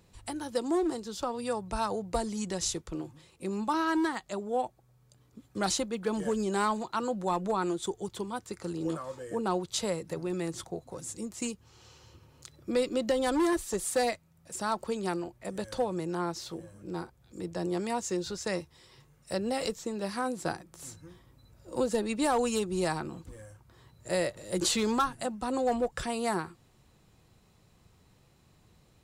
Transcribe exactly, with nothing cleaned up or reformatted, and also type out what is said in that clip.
And at the moment, so we are about leadership. No, in Bana, a war. Rashe bedroom honina ano boabo ano so automatically no una wo chair the women's caucus inti me me danyame ase se sa akwanya no ebeto me na so na me danyame ase so se and it's in the hands that o ze bibia wo ye bia no eh enchima eba no wo mo kan a